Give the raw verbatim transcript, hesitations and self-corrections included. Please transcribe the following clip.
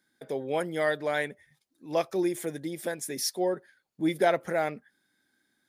at the one yard line. Luckily for the defense, they scored. We've got to put on